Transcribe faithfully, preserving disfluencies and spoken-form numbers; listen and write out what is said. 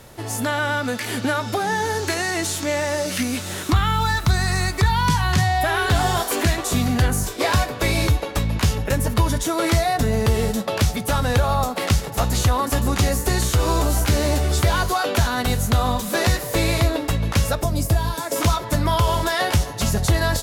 Znamy na błędy, śmiechy, małe wygrane. Ta noc kręci nas jak beat. Ręce w górze czujemy. Witamy rok dwa tysiące dwudziesty szósty. Światła, taniec, nowy film. Zapomnij strach, złap ten moment. Dziś zaczyna się